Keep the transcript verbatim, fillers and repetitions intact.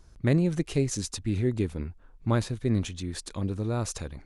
Many of the cases to be here given might have been introduced under the last heading.